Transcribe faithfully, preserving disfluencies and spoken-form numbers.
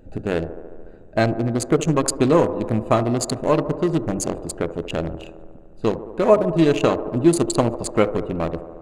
today. And in the description box below, you can find a list of all the participants of the Scrapbook Challenge. So go out into your shop and use up some of the scrapbook you might have